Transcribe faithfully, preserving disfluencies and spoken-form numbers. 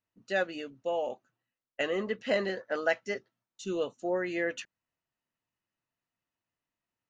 W. Bulk, an independent, elected to a four-year term.